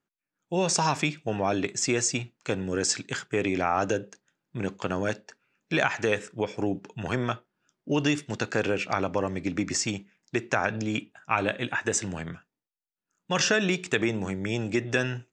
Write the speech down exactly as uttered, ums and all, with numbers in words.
وهو صحفي ومعلق سياسي، كان مراسل إخباري لعدد من القنوات لأحداث وحروب مهمة، وضيف متكرر على برامج البي بي سي للتعليق على الأحداث المهمة. مارشال ليه كتابين مهمين جدا